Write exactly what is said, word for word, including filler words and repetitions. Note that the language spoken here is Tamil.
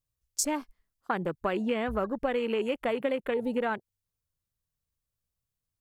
ச்சே, அந்த பையன் வகுப்பறையிலேயே கைகளை கழுவுகிறான்.